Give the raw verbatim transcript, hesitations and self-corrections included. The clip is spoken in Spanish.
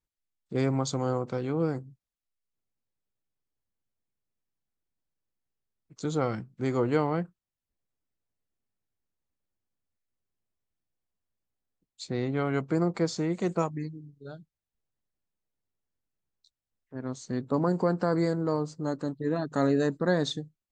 que ellos más o menos te ayuden. Tú sabes, digo yo, ¿eh? Sí, yo, yo opino que sí, que está bien, ¿verdad? Pero sí, toma en cuenta bien los, la cantidad, calidad y precio.